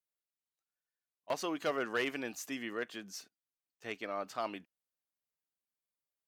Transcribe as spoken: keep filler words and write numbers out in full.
Also, we covered Raven and Stevie Richards taking on Tommy